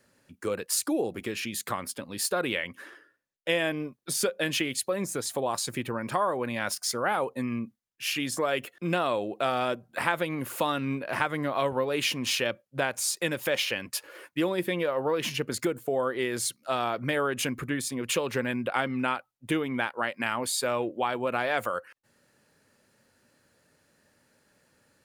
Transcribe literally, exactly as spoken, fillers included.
good at school because she's constantly studying. And so, and she explains this philosophy to Rentaro when he asks her out, and she's like, no, uh, having fun, having a relationship, that's inefficient. The only thing a relationship is good for is uh, marriage and producing of children, and I'm not doing that right now, so why would I ever?